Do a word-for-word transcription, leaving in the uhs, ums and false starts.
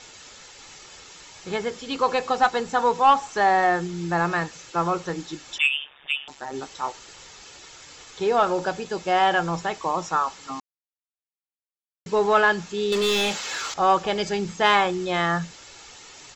Perché se ti dico che cosa pensavo fosse, veramente stavolta dici bella, ciao. Che io avevo capito che erano, sai cosa? No. Tipo volantini o che ne so, insegne.